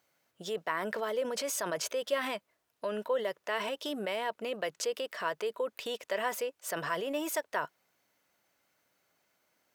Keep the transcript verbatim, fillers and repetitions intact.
ये बैंक वाले मुझे समझते क्या हैं? उनको लगता है कि मैं अपने बच्चे के खाते को ठीक तरह से संभाल ही नहीं सकता।